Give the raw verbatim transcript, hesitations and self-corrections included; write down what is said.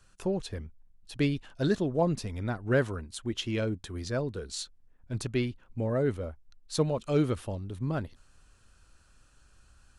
thought him to be a little wanting in that reverence which he owed to his elders, and to be, moreover, somewhat over-fond of money.